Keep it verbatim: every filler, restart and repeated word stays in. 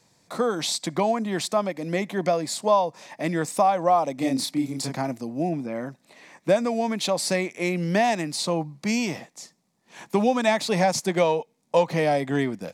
curse to go into your stomach and make your belly swell and your thigh rot. Again, speaking to kind of the womb there. Then the woman shall say, amen, and so be it. The woman actually has to go, okay, I agree with this.